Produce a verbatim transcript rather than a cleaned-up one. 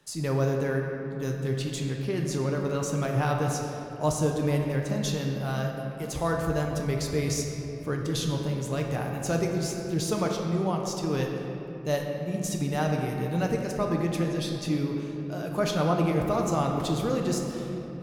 you know, whether they're they're teaching their kids or whatever else they might have that's also demanding their attention, uh, it's hard for them to make space for additional things like that. And so I think there's there's so much nuance to it that needs to be navigated. And I think that's probably a good transition to a question I wanted to get your thoughts on, which is really just,